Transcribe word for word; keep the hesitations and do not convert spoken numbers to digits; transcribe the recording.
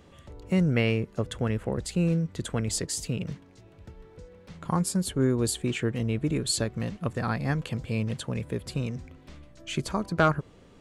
in May of twenty fourteen to twenty sixteen. Constance Wu was featured in a video segment of the I Am campaign in twenty fifteen. She talked about her